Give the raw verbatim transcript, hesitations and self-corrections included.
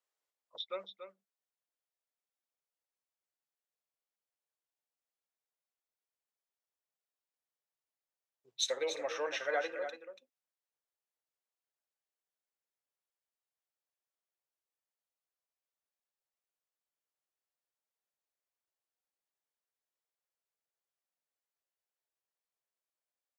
أصلا. تستخدمه في المشروع اللي شغال عليه دلوقتي؟